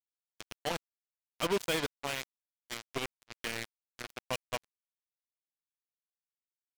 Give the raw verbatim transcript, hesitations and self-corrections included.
I will say that playing the game,